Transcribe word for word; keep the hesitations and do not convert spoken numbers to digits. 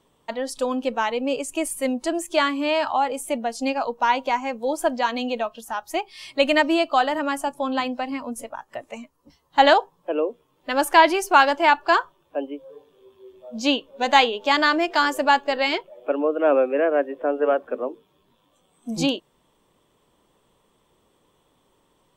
Bladder stone के बारे में, इसके सिम्टम्स क्या हैं और इससे बचने का उपाय क्या है, वो सब जानेंगे डॉक्टर साहब से। लेकिन अभी ये कॉलर हमारे साथ फोन लाइन पर हैं, उनसे बात करते हैं। हेलो हेलो नमस्कार जी, स्वागत है आपका। हाँ जी जी बताइए, क्या नाम है, कहाँ से बात कर रहे हैं? प्रमोद नाम है मेरा, राजस्थान से बात कर रहा हूँ जी।